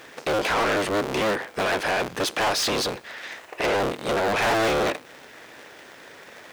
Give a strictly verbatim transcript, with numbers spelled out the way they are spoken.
encounters with deer that I've had this past season. And, you know, having